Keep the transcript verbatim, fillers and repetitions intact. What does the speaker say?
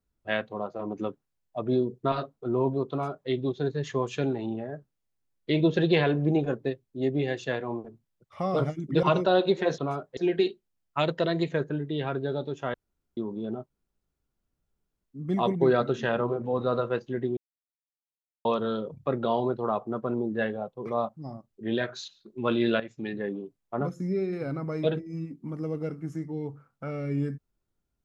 है थोड़ा सा, मतलब अभी उतना लोग उतना एक दूसरे से सोशल नहीं है, एक दूसरे की हेल्प भी नहीं करते, ये भी है शहरों में। हाँ, पर हेल्प जो यार हर वो। तरह की फैसिलिटी, हर तरह की फैसिलिटी हर जगह तो शायद ही होगी, है ना। बिल्कुल आपको या बिल्कुल तो बिल्कुल। शहरों में बहुत ज्यादा फैसिलिटी, और पर गांव में थोड़ा अपनापन मिल जाएगा, थोड़ा हाँ, रिलैक्स वाली लाइफ मिल जाएगी, है ना। बस ये है ना भाई पर कि मतलब अगर किसी को अ, ये